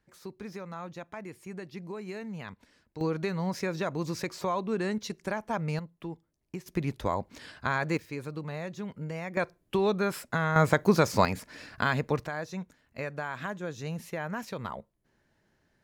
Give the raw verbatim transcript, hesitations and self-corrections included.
Prisional de Aparecida de Goiânia, por denúncias de abuso sexual durante tratamento espiritual. A defesa do médium nega todas as acusações. A reportagem é da Rádio Agência Nacional.